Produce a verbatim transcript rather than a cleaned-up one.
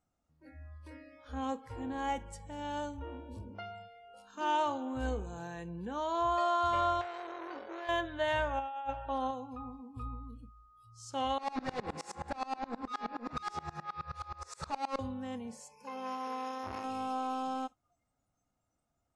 How can I tell? How will I know when there are oh so many stars, so many stars?